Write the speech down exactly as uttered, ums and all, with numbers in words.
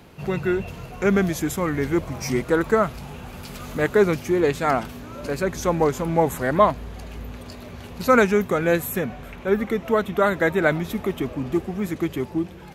Point que eux-mêmes ils se sont levés pour tuer quelqu'un. Mais quand ils ont tué les gens là, les gens qui sont morts, ils sont morts vraiment. Ce sont des choses qu'on laisse simples. Ça veut dire que toi, tu dois regarder la musique que tu écoutes, découvrir ce que tu écoutes.